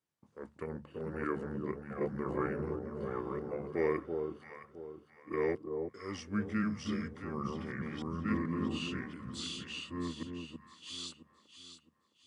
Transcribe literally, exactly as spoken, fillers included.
I've done plenty of them in Nirvana, but yep, as we get deeper into the roots,